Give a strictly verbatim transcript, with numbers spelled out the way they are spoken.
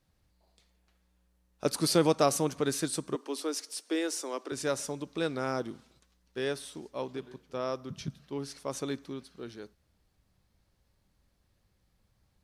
A discussão e votação de pareceres sobre proposições que dispensam a apreciação do plenário. Peço ao deputado Tito Torres que faça a leitura dos projetos.